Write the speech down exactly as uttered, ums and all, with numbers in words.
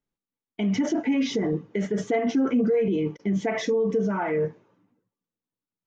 Anticipation is the central ingredient in sexual desire.